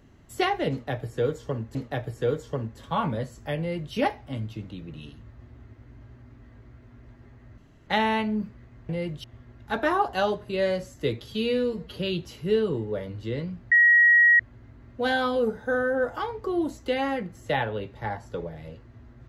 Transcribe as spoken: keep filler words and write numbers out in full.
Seven episodes from episodes from Thomas and a Jet Engine D V D. And about L P S, the Q K two engine. Well, her uncle's dad sadly passed away.